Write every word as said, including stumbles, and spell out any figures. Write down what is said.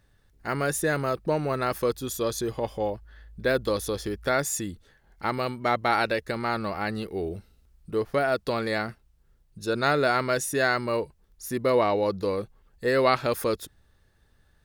Ame sia ame kpɔ mɔ na fetu sɔsɔe xɔxɔ ɖe dɔ sɔsɔeta si amebaba aɖeke manɔ anyi o. Do ƒe etɔ̃lia, dze na le ame sia ame si be wòawɔ dɔ eye woaxe fetu.